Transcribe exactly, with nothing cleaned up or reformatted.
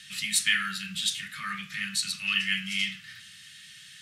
A few spares and just your cargo pants is all you're going to need.